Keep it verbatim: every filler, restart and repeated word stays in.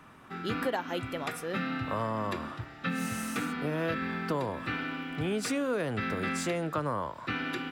いくら入ってます？ああ、えー、っとにじゅうえんといちえんかな。